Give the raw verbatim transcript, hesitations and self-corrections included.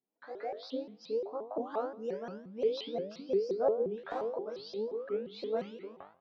akenshi bikekwa ko haguye abantu benshi batigeze baboneka ngo bashyingurwe mu cyubahiro